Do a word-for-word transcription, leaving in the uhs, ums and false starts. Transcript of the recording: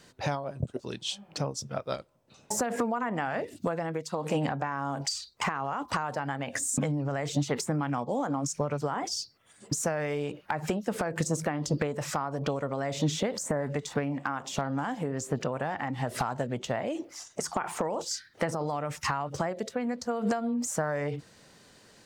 power and privilege. Tell us about that. So from what I know, we're going to be talking about power, power dynamics in relationships in my novel, An Onslaught of Light. So I think the focus is going to be the father-daughter relationship, so between Art Sharma, who is the daughter, and her father, Vijay. It's quite fraught. There's a lot of power play between the two of them. So